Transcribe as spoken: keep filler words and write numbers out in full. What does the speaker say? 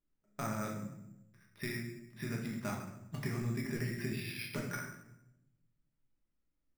A chci, chci zatím ptát na ty hodnoty, které chceš tak